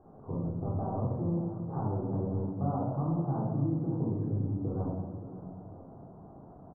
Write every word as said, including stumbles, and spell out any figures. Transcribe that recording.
کانون و براشون تغییر نسبت همون ترکیبی که خودشون دوست دارن.